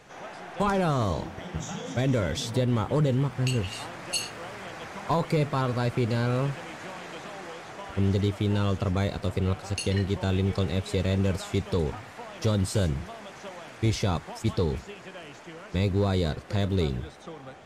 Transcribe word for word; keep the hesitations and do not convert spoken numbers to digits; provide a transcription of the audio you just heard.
Final Randers Denmark. Oh Denmark Randers. Oke, partai final menjadi final terbaik atau final kesekian kita. Lincoln F C Randers Vito, Johnson, Bishop, Vito, Maguire, Tabling,